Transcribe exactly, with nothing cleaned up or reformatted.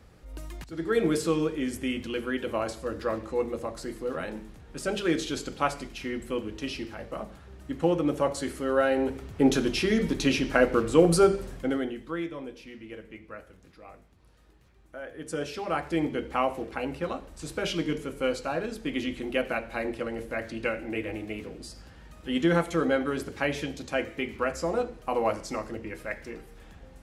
So the green whistle is the delivery device for a drug called methoxyflurane. Essentially, it's just a plastic tube filled with tissue paper. You pour the methoxyflurane into the tube, the tissue paper absorbs it, and then when you breathe on the tube, you get a big breath of the drug. Uh, it's a short-acting but powerful painkiller. It's especially good for first aiders because you can get that pain-killing effect. You don't need any needles. But you do have to remember as the patient to take big breaths on it, otherwise it's not going to be effective.